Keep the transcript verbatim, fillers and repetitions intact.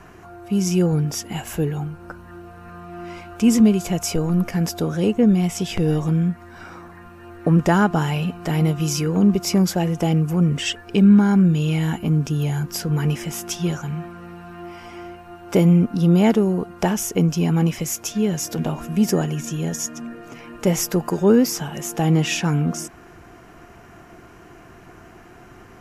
Visionserfüllung. Diese Meditation kannst du regelmäßig hören, um dabei deine Vision bzw. deinen Wunsch immer mehr in dir zu manifestieren. Denn je mehr du das in dir manifestierst und auch visualisierst, desto größer ist deine Chance,